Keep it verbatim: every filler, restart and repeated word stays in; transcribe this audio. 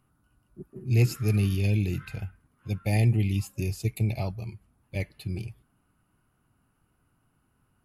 Less than a year later, the band released their second album, "Back to Me".